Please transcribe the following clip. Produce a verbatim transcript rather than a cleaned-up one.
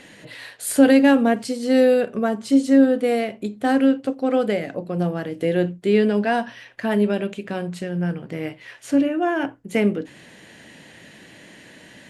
それが街中、街中で至るところで行われてるっていうのがカーニバル期間中なので、それは全部